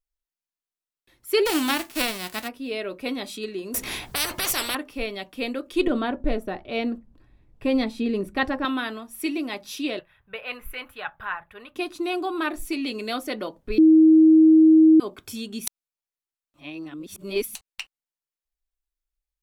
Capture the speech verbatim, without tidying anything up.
Siling mar Kenya kata kiero Kenya shillings en pesa mar Kenya kendo kido mar pesa en Kenya shillings. Kata kamano siling achiel be en senti apar. To nikech nengo mar siling ne osedok piny ok tigi ng'amisnes